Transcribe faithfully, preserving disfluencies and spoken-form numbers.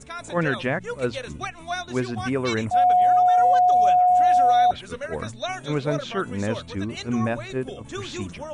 Corner Jack Buzz was a dealer in and was uncertain as to the method of procedure.